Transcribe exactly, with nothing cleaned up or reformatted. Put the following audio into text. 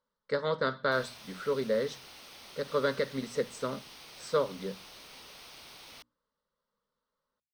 quarante impasse du Florilège, quatre-vingt-quatre mille sept cents Sorgues